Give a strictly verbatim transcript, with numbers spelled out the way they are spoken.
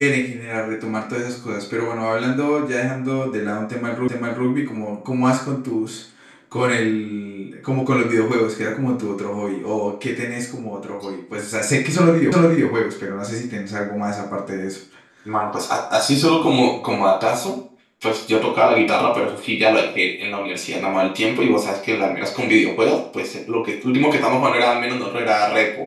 en general, retomar todas esas cosas. Pero bueno, hablando, ya dejando de lado un tema del rugby, tema del rugby ¿cómo, cómo vas con tus, con el, como con los videojuegos, que era como tu otro hobby? ¿O qué tenés como otro hobby? Pues, o sea, sé que son los, video, son los videojuegos, pero no sé si tenés algo más aparte de eso. Man, pues a, así solo como, como acaso, pues yo tocaba la guitarra, pero sí ya lo dejé en la universidad nada más el tiempo, y vos sabes que las miras con videojuegos, pues lo que, lo último que estamos jugando era menos nosotros era repo.